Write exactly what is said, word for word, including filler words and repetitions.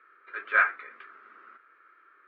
A jacket.